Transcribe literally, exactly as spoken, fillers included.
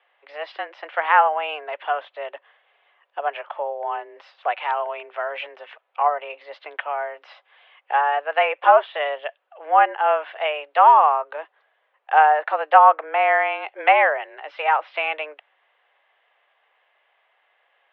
existence. And for Halloween, they posted a bunch of cool ones, like Halloween versions of already existing cards. Uh, they posted one of a dog, uh, called the dog Marin. Marin. It's the outstanding